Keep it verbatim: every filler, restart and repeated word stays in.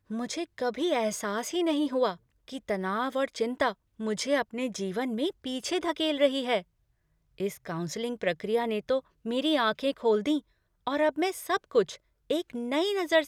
मुझे कभी एहसास ही नहीं हुआ कि तनाव और चिंता मुझे अपने जीवन में पीछे धकेल रही है। इस काउंसलिंग प्रक्रिया ने तो मेरी आँखें खोल दीं और अब मैं सब कुछ एक नई नज़र